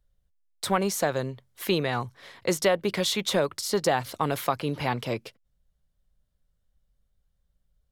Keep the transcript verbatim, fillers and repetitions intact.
twenty-seven, female, is dead because she choked to death on a fucking pancake.